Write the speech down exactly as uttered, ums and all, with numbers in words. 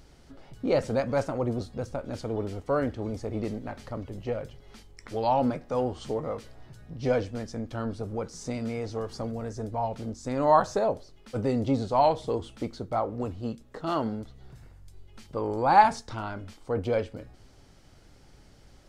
Yeah, so that, that's not what he was, that's not necessarily what he was referring to when he said he didn't not come to judge. We'll all make those sort of judgments in terms of what sin is, or if someone is involved in sin, or ourselves. But then Jesus also speaks about when he comes the last time for judgment.